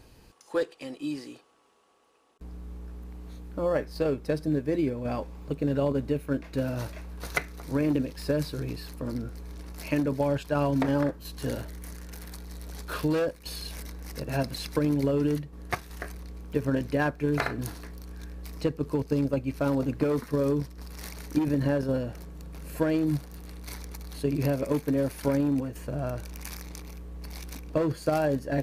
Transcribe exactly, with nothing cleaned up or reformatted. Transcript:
quick and easy. Alright, so testing the video out, looking at all the different uh, random accessories, from handlebar style mounts to clips that have a spring loaded, different adapters and typical things like you find with a GoPro. Even has a frame, so you have an open air frame with uh, both sides